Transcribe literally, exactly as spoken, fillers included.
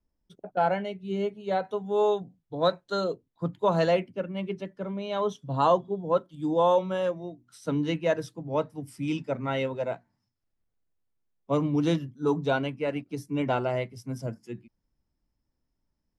उसका कारण एक ये है कि या तो वो बहुत खुद को हाईलाइट करने के चक्कर में, या उस भाव को बहुत युवाओं में वो समझे कि यार इसको बहुत वो फील करना है वगैरह, और मुझे लोग जाने कि यार ये किसने डाला है, किसने सर्च की।